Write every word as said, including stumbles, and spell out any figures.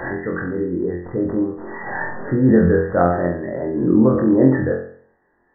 Financial Committee is taking heed of this stuff and, and looking into this.